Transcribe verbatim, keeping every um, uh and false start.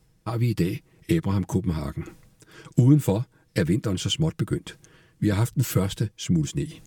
Har vi i dag Abraham Kopenhagen. Udenfor er vinteren så småt begyndt. Vi har haft den første smule sne.